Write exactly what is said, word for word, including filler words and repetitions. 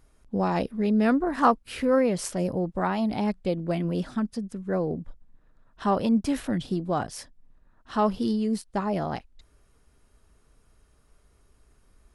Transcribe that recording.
Why, remember how curiously O'Brien acted when we hunted the robe, how indifferent he was, how he used dialect.